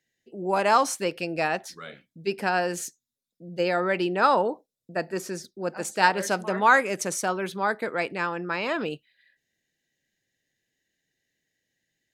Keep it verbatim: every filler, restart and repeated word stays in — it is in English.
what else they can get, right? Because they already know that this is what the a status of the market. It's a seller's market right now in Miami.